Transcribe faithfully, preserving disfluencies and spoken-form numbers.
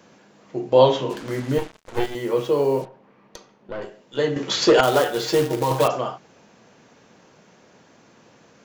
football so we meet we also like like say uh like the same football club lah